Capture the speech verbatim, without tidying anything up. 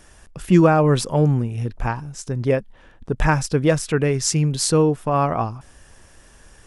A few hours only had passed, and yet the past of yesterday seemed so far off.